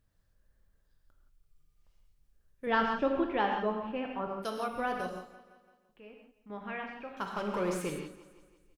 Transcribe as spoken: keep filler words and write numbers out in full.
ৰাষ্ট্ৰকূট ৰাজবংশে অষ্টমৰ পৰা দশমলৈকে মহাৰাষ্ট্ৰ শাসন কৰিছিল।